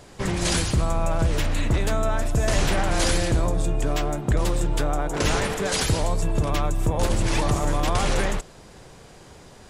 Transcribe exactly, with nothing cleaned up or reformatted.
In a life that got it, oh so dark, goes so dark. A life that falls apart, falls apart. My heart been